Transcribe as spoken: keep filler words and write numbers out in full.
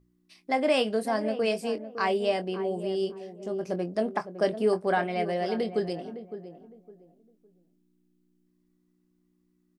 लग रहा है एक दो साल में कोई ऐसी आई है अभी मूवी जो मतलब एकदम टक्कर की हो पुराने लेवल वाली, बिल्कुल भी नहीं।